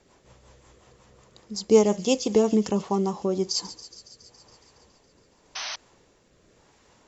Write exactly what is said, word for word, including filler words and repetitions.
сбер а где тебя в микрофон находится